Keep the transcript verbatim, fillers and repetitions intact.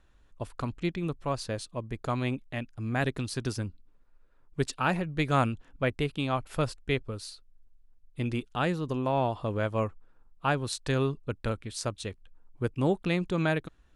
of completing the process of becoming an American citizen, which I had begun by taking out first papers. In the eyes of the law, however, I was still a Turkish subject, with no claim to America.